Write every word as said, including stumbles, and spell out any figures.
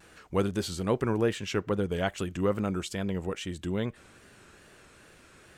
Whether this is an open relationship, whether they actually do have an understanding of what she's doing,